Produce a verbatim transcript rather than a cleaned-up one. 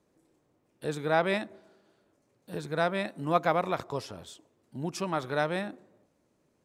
Es grave, es grave no acabar las cosas. Mucho más grave